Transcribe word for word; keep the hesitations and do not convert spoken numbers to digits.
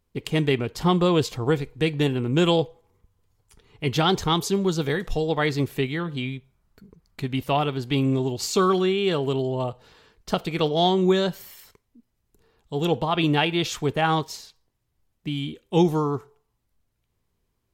Dikembe Mutombo is terrific big men in the middle. And John Thompson was a very polarizing figure. He could be thought of as being a little surly, a little uh, tough to get along with, a little Bobby Knight-ish without the over